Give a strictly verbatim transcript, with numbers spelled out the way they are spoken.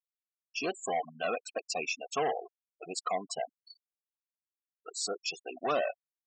She had formed no expectation at all of his contents, but such as they were,